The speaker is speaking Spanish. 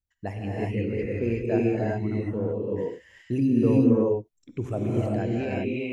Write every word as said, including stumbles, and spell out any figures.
la gente te respeta, es un auto lindo, tu familia está bien.